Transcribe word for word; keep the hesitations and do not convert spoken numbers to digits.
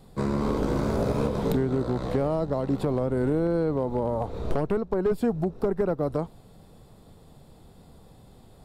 ये देखो क्या गाड़ी चला रहे रे बाबा। होटल पहले से बुक करके रखा था।